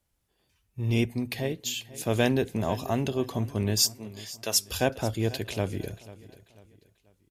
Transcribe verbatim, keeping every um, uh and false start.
Neben Cage verwendeten auch andere Komponisten das präparierte Klavier.